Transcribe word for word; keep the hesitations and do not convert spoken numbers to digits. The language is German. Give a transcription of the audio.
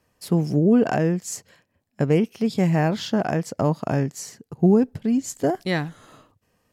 sowohl als weltlicher Herrscher als auch als Hohepriester. Ja.